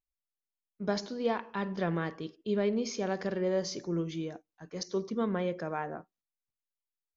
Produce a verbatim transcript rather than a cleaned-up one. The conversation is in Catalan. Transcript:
Va estudiar art dramàtic i va iniciar la carrera de psicologia, aquesta última mai acabada.